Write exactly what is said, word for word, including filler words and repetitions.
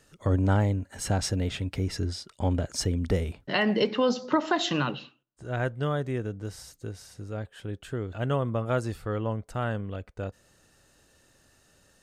or nine assassination cases on that same day. And it was professional. I had no idea that this this is actually true. I know in Benghazi for a long time like that.